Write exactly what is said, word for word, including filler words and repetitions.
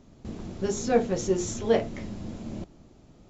The surface is slick.